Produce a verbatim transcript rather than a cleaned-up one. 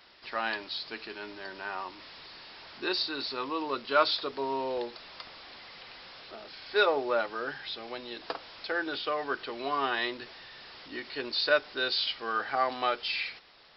try and stick it in there now. This is a little adjustable uh, fill lever, so when you turn this over to wind, you can set this for how much